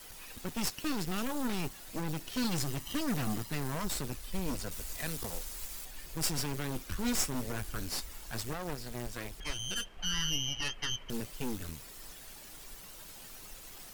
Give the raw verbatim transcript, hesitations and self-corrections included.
But these keys not only were the keys of the kingdom, but they were also the keys of the temple. This is a very priestly reference, as well as it is a in the kingdom.